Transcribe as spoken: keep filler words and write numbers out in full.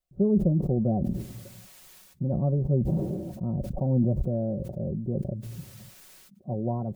really thankful that, you know, obviously uh, Paul and Jessica uh, get a, a lot of